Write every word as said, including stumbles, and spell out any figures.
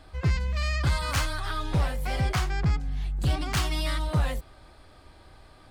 Uh-huh, I'm worth it. Gimme, gimme, I'm worth it.